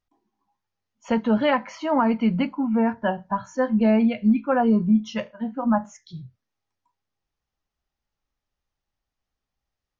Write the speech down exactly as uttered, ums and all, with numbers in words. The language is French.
Cette réaction a été découverte par Sergueï Nikolaïevitch Reformatsky.